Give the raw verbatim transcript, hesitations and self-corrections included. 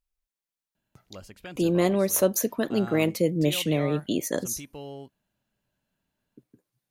less expensive. The men obviously. were subsequently granted um, missionary T L D R, visas. Some people